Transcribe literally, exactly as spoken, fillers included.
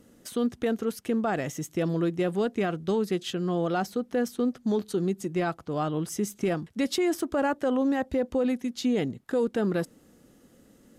sunt pentru schimbarea sistemului de vot, iar douăzeci și nouă la sută sunt mulțumiți de actualul sistem. De ce e supărată lumea pe politicieni? Căutăm răspuns.